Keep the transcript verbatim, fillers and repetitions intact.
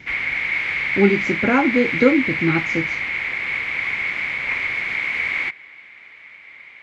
улицы Правды, дом пятнадцать.